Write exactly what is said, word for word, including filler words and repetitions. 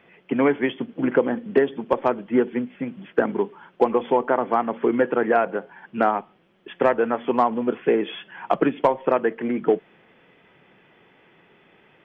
que não é visto publicamente desde o passado dia vinte e cinco de setembro, quando a sua caravana foi metralhada na Estrada Nacional número seis, a principal estrada que liga o